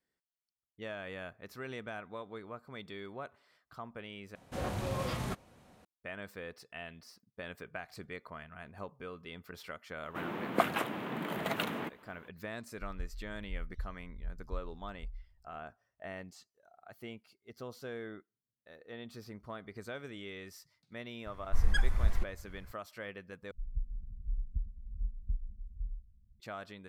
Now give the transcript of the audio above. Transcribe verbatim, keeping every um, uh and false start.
Yeah, yeah. It's really about what we what can we do, what companies benefit and benefit back to Bitcoin, right? And help build the infrastructure around Bitcoin, kind of advance it on this journey of becoming, you know, the global money. Uh, and I think it's also an interesting point because over the years, many of us in the Bitcoin space have been frustrated that they're charging the